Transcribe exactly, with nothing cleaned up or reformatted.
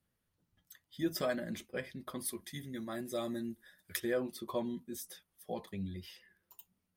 Hier zu einer entsprechend konstruktiven gemeinsamen Erklärung zu kommen, ist vordringlich.